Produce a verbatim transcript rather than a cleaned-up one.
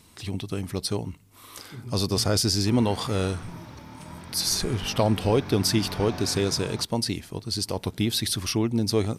unter der Inflation. Also das heißt, es ist immer noch äh, Stand heute und Sicht heute sehr, sehr expansiv. Oder? Es ist attraktiv, sich zu verschulden in solcher